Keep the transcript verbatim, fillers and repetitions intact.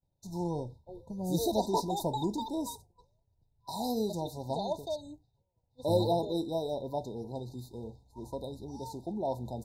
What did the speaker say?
Du, sicher, dass du jetzt nicht verblutet bist? Alter, verwandelt. Äh, ja, äh, ja, ja, warte, kann ich dich, äh, ich wollte eigentlich irgendwie, dass du rumlaufen kannst.